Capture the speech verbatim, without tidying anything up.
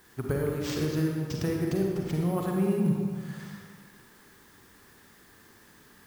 You barely fit in to take a dip, if you know what I mean.